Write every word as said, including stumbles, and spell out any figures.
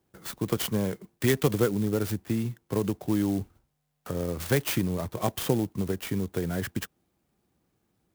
skutočne tieto dve univerzity produkujú väčšinu, a to absolútnu väčšinu tej najšpičkovejšej